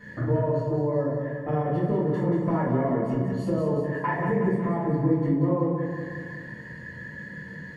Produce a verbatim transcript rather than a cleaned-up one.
Balls for uh, just over twenty-five yards. So I think this prop is way too low.